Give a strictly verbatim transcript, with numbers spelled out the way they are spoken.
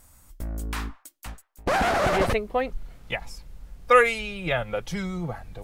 Your sync point? Yes. Three and a two and a